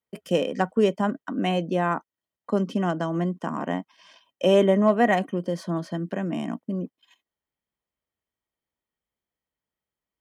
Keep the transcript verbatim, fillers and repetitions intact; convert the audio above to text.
che la cui età media continua ad aumentare e le nuove reclute sono sempre meno, quindi